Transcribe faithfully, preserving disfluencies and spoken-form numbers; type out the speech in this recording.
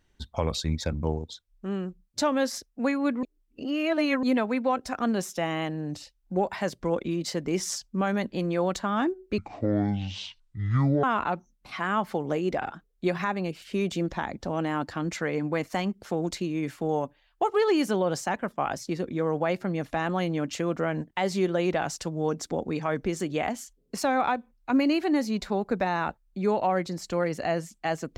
policies and laws. Mm. Thomas, we would really, you know, we want to understand what has brought you to this moment in your time, because you are a powerful leader. You're having a huge impact on our country, and we're thankful to you for what really is a lot of sacrifice. You're away from your family and your children as you lead us towards what we hope is a yes. So, I, I mean, even as you talk about your origin stories as as a